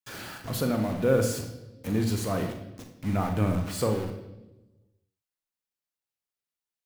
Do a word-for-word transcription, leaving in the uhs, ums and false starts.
I'm sitting at my desk, and it's just like, you're not done. So